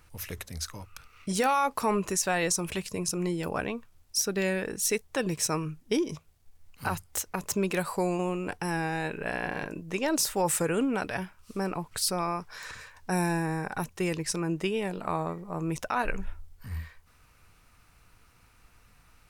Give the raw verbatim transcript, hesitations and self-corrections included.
och flyktingskap? Jag kom till Sverige som flykting som nioåring. Så det sitter liksom i. Mm. Att, att migration är eh, dels få förunnade, men också eh, att det är liksom en del av, av mitt arv. Mm.